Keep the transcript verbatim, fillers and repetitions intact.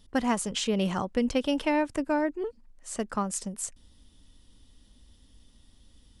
"But hasn't she any help in taking care of the garden?" said Constance.